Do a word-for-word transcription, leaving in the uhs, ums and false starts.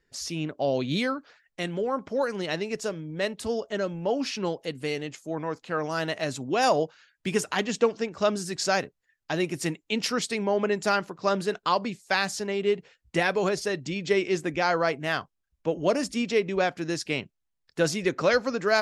seen all year. And more importantly, I think it's a mental and emotional advantage for North Carolina as well, because I just don't think Clemson's excited. I think it's an interesting moment in time for Clemson. I'll be fascinated. Dabo has said D J is the guy right now. But what does D J do after this game? Does he declare for the draft